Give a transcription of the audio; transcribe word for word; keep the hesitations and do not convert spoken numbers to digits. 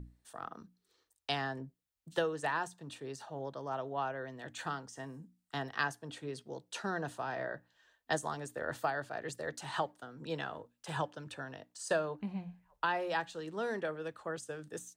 from. And those aspen trees hold a lot of water in their trunks, and, and aspen trees will turn a fire as long as there are firefighters there to help them, you know, to help them turn it. So mm-hmm. I actually learned over the course of this